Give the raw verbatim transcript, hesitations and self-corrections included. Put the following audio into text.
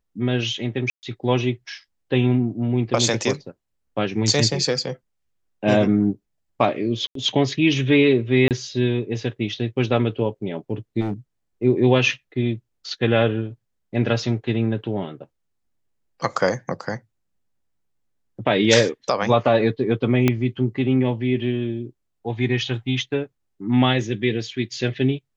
mas em termos psicológicos tem muita, Faz muita sentido. força. Faz muito sim, sentido. Sim, sim, sim. Um, uhum. pá, eu, se conseguires ver, ver esse, esse artista e depois dá-me a tua opinião, porque eu, eu acho que se calhar entra assim um bocadinho na tua onda. Ok, ok. Pá, e é, tá bem. Lá está, eu, eu também evito um bocadinho ouvir, ouvir este artista, mais a ver a Sweet Symphony,